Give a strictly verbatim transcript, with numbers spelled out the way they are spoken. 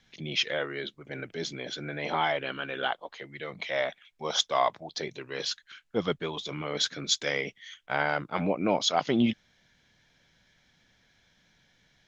niche areas within the business, and then they hire them and they're like, okay, we don't care, we're a startup, we'll take the risk, whoever builds the most can stay, um, and whatnot. So I think you